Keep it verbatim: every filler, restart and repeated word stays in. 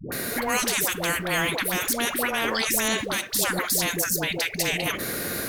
Royalty's a third-pairing defenseman for that reason, but circumstances may dictate him